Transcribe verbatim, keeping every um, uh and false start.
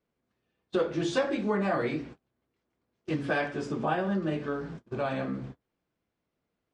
So Giuseppe Guarneri, in fact, is the violin maker that I am